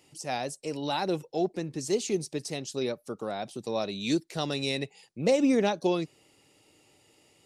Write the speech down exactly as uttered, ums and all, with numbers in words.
has a lot of open positions potentially up for grabs with a lot of youth coming in. Maybe you're not going